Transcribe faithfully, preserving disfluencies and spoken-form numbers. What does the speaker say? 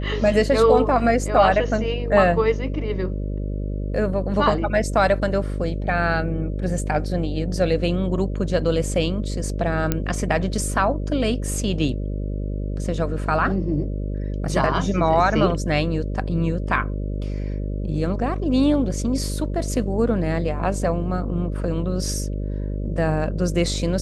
Mas deixa eu te contar Eu, uma eu acho história. Quando... assim uma é, coisa incrível. eu vou, vou contar Fale. uma história quando eu fui para os Estados Unidos. Eu levei um grupo de adolescentes para a cidade de Salt Lake City. Você já ouviu falar? Uhum. Uma cidade Já, de sim, Mormons, sim. né, em Utah, em Utah. E é um lugar lindo, assim, super seguro, né? Aliás, é uma, um, foi um dos, da- dos destinos